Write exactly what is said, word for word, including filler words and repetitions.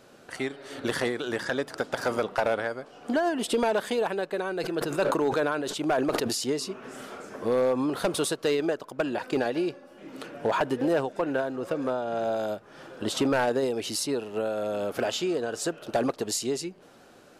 الأخير اللي خلتك تتخذ القرار هذا؟ لا الاجتماع الأخير احنا كان عندنا كما تتذكروا كان عندنا اجتماع المكتب السياسي من خمسة وستة أيامات قبل اللي حكينا عليه وحددناه وقلنا انه ثم الاجتماع هذا مش يصير في العشيه نهار السبت نتاع المكتب السياسي